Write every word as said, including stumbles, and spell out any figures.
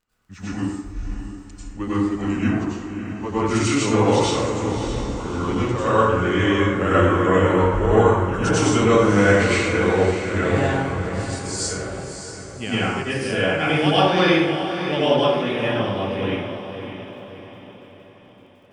with, with, with you, but there's just no upside. You're in the car today, and you're running up, or you're just another negative, you know. Yeah. It's sad. Yeah. yeah, it's sad. I mean, luckily, well, luckily and unluckily,